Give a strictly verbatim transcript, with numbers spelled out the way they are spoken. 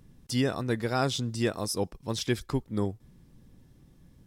dir an der Garagen dir als ob wann schläft guckt no